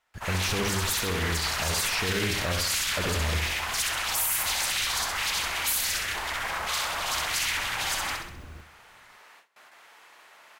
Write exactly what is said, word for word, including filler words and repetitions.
Enjoy your stories as Sherry S. Eberhardt.